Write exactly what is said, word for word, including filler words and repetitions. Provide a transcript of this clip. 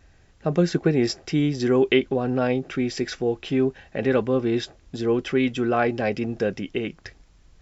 Number sequence IS T Zero eight one nine three six four Q and Date of birth IS Zero three July nineteen thirty eight